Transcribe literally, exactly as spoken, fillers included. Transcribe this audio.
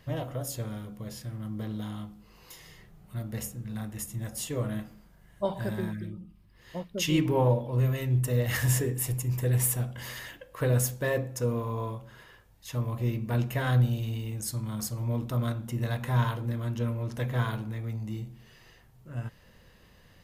Ma la Croazia può essere una bella, una bella destinazione. Ho capito, Eh, ho Cibo, capito. ovviamente, se, se ti interessa quell'aspetto, diciamo che i Balcani, insomma, sono molto amanti della carne, mangiano molta carne, quindi